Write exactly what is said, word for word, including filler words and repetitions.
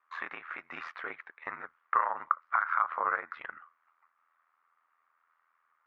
Sirifi district in the Brong Ahafo region.